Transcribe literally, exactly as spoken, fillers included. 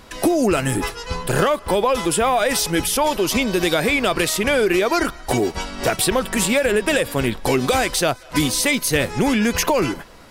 Kuula nüüd! Rako Valduse A S müüb soodushindadega heinapressinööri ja võrku. Täpsemalt küsi järele telefonilt kolm kaheksa viis seitse null üks kolm.